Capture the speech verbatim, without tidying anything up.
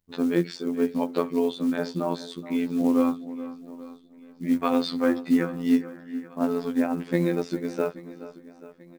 unterwegs, irgendwelchen Obdachlosen um Essen auszugeben oder wie war das so bei dir? Wie waren da so die Anfänge, dass du gesagt